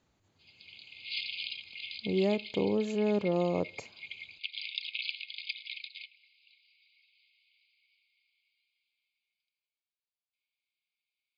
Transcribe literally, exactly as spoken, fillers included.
я тоже рад